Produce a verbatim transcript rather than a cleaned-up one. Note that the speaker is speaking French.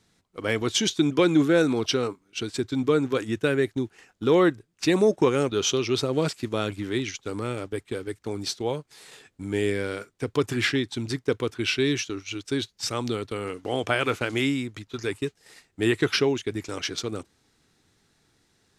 Ben, vois-tu, c'est une bonne nouvelle, mon chum. Je, c'est une bonne nouvelle. Il était avec nous. Lord, tiens-moi au courant de ça. Je veux savoir ce qui va arriver, justement, avec, avec ton histoire. Mais euh, t'as pas triché. Tu me dis que t'as pas triché. Je, je, tu sais, tu sembles être un bon père de famille, puis toute la kit. Mais il y a quelque chose qui a déclenché ça dans